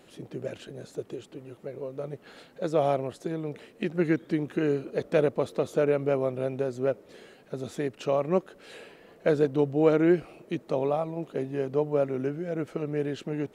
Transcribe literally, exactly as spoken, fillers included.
szintű versenyeztetést tudjuk megoldani. Ez a hármas célunk. Itt mögöttünk egy terepasztalszerűen be van rendezve ez a szép csarnok. Ez egy dobóerő, itt ahol állunk, egy dobóerő, lövőerő fölmérés mögött.